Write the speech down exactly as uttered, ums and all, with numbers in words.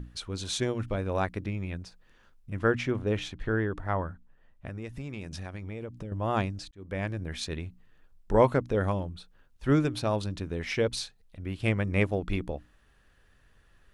was assumed by the Lacedaemonians in virtue of their superior power, and the Athenians, having made up their minds to abandon their city, broke up their homes, threw themselves into their ships, and became a naval people.